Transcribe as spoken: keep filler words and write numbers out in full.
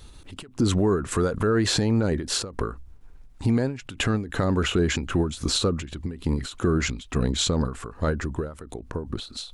He kept his word, for that very same night at supper, he managed to turn the conversation towards the subject of making excursions during summer for hydrographical purposes.